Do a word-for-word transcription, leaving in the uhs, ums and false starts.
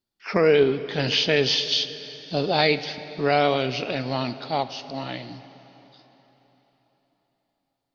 Crew consists of eight rowers and one coxswain.